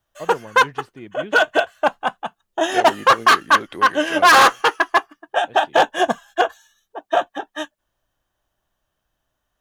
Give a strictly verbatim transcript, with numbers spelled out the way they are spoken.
other one. You're just the abuser. Yeah, well, you're doing your, you're doing your job.